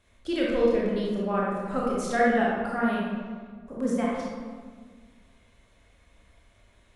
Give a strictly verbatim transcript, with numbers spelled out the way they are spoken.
Peter pulled her beneath the water, for Hook had started up, crying, "What was that?"